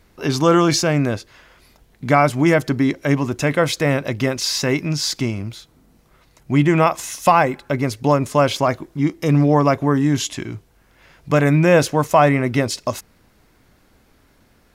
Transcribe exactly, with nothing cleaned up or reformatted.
is literally saying this. Guys, we have to be able to take our stand against Satan's schemes. We do not fight against blood and flesh like you in war like we're used to. But in this, we're fighting against a